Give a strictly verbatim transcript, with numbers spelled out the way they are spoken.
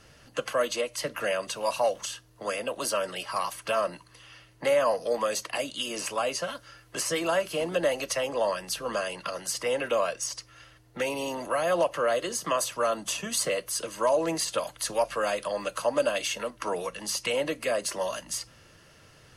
The project had ground to a halt when it was only half done. Now, almost eight years later, the Sea Lake and Manangatang lines remain unstandardised, meaning rail operators must run two sets of rolling stock to operate on the combination of broad and standard gauge lines.